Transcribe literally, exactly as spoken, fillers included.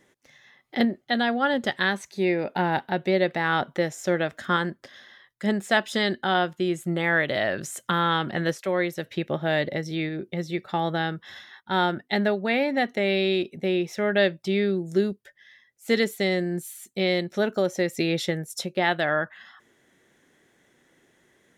And and I wanted to ask you uh, a bit about this sort of con conception of these narratives um, and the stories of peoplehood, as you as you call them, um, and the way that they they sort of do loop citizens in political associations together